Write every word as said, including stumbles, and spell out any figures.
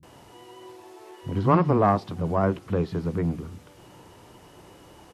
It is one of the last of the wild places of England.